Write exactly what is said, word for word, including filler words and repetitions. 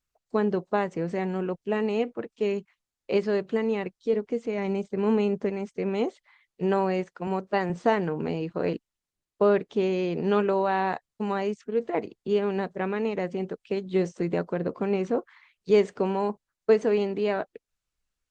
cuando pase, o sea, no lo planeé porque eso de planear quiero que sea en este momento, en este mes, no es como tan sano, me dijo él, porque no lo va como a disfrutar. Y de una otra manera siento que yo estoy de acuerdo con eso y es como, pues hoy en día